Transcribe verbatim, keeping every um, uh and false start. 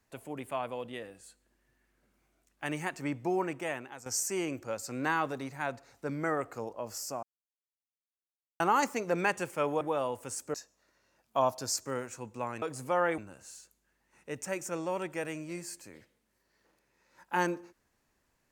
to forty-five odd years. And he had to be born again as a seeing person now that he'd had the miracle of sight. And I think the metaphor works well for spirit after spiritual blindness. It works very well. It takes a lot of getting used to. And